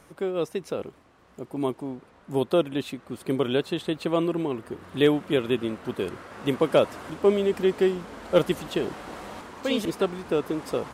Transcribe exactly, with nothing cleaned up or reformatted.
Că asta e țară. Acum cu votările și cu schimbările acestea e ceva normal, că leu pierde din putere. Din păcate. După mine, cred că e artificial. Păi instabilitate în țară.